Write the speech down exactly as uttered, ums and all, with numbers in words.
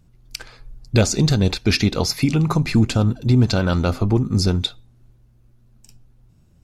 Das Internet besteht aus vielen Computern, die miteinander verbunden sind.